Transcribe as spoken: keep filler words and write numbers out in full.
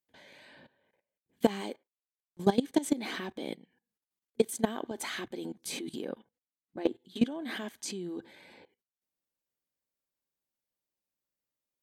that life doesn't happen. It's not what's happening to you, right? You don't have to